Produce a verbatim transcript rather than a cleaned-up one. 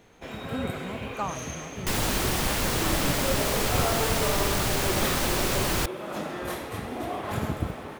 ก็อยู่กับแม่ไปก่อนนะคะปีนี้